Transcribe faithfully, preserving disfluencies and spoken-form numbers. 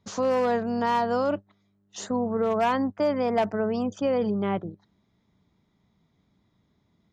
fue gobernador subrogante de la provincia de Linares.